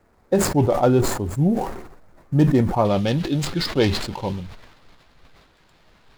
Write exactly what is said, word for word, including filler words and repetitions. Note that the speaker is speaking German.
Es wurde alles versucht, mit dem Parlament ins Gespräch zu kommen.